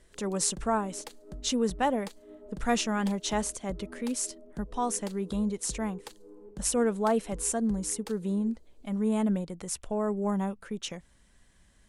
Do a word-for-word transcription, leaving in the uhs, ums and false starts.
Esther was surprised. She was better. The pressure on her chest had decreased, her pulse had regained its strength. A sort of life had suddenly supervened and reanimated this poor, worn-out creature.